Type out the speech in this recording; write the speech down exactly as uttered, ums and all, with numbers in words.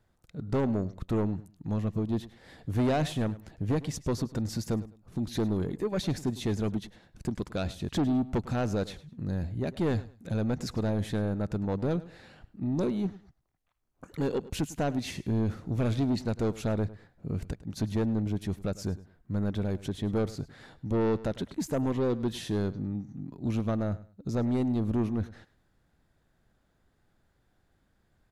domu, którą, można powiedzieć, wyjaśniam, w jaki sposób ten system funkcjonuje. I to właśnie chcę dzisiaj zrobić w tym podcaście, czyli pokazać, jakie elementy składają się na ten model, no i przedstawić, uwrażliwić na te obszary w takim codziennym życiu, w pracy menedżera i przedsiębiorcy, bo ta checklista może być używana zamiennie w różnych